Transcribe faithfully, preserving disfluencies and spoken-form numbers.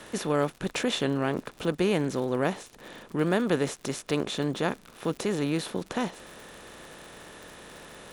These were of patrician rank, plebeians all the rest. Remember this distinction, Jack, for 'tis a useful test.